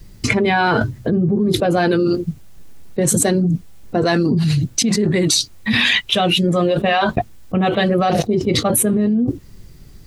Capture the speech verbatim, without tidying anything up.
Ich kann ja ein Buch nicht bei seinem, wie ist das denn, bei seinem Titelbild judgen so ungefähr. Und habe dann gesagt, okay, ich gehe trotzdem hin.